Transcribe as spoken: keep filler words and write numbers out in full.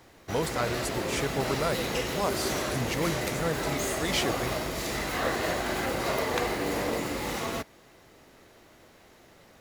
Most items can ship overnight. Plus, enjoy guaranteed free shipping.